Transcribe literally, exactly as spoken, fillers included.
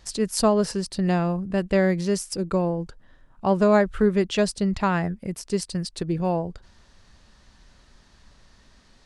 It solaces to know that there exists a gold, although I prove it just in time, its distance to behold.